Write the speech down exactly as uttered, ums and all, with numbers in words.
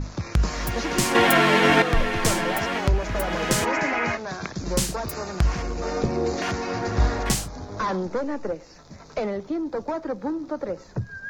Nosotros con Alaska hemos pagado esta mañana del cuatro de marzo. Antena tres, en el ciento cuatro punto tres.